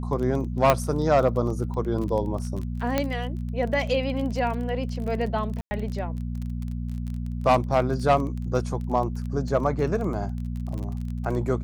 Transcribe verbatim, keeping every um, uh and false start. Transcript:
koruyun. Varsa niye arabanızı koruyun da olmasın? Aynen. Ya da evinin camları için böyle damperli cam. Damperli cam da çok mantıklı. Cama gelir mi? Ama hani gök